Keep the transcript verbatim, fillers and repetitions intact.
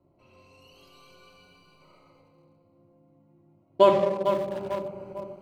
Look, look, look, look.